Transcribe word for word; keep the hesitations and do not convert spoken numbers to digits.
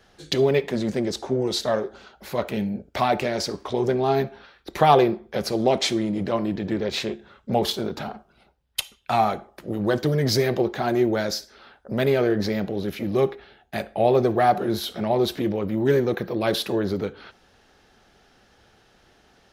doing it because you think it's cool to start a fucking podcast or clothing line, it's probably, it's a luxury and you don't need to do that shit most of the time. Uh, we went through an example of Kanye West, many other examples. If you look at all of the rappers and all those people, if you really look at the life stories of the